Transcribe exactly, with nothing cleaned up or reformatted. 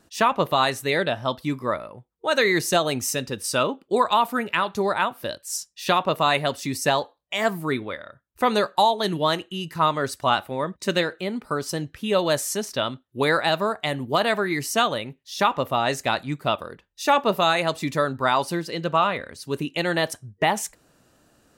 Shopify's there to help you grow. Whether you're selling scented soap or offering outdoor outfits, Shopify helps you sell everywhere. From their all-in-one e-commerce platform to their in-person P O S system, wherever and whatever you're selling, Shopify's got you covered. Shopify helps you turn browsers into buyers with the internet's best